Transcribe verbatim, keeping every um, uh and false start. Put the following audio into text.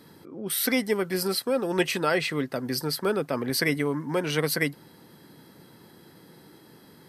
у среднего бизнесмена, у начинающего или там бизнесмена, там, или среднего менеджера среднего